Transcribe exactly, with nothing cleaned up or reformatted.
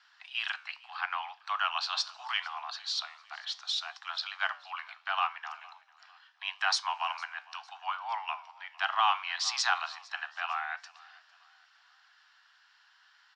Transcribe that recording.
irti, kun hän on ollut todella sellaista kurinalaisissa ympäristössä. Että kyllä se Liverpoolinkin pelaaminen on niin, niin täsmävalmennettu kuin voi olla, mutta niiden raamien sisällä sitten ne pelaajat